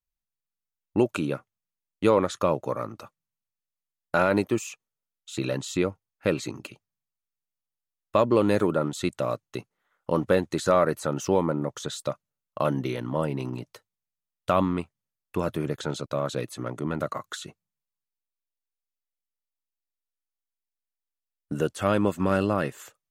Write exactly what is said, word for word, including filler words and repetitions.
Lukija Joonas Kaukoranta. Äänitys Silensio, Helsinki. Pablo Nerudan sitaatti on Pentti Saaritsan suomennoksesta Andien mainingit. Tammi tuhatyhdeksänsataaseitsemänkymmentäkaksi. The time of my life